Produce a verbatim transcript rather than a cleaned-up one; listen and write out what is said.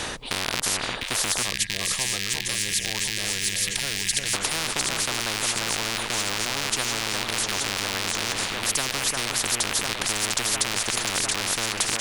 This is much more common than is ordinarily supposed. Careful examination or inquiry will generally not encourage establish that existence of the distinct character referred to